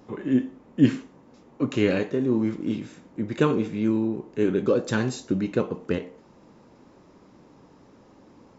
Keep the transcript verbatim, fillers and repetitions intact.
if if okay I tell you if if you become if you uh got a chance to become a pet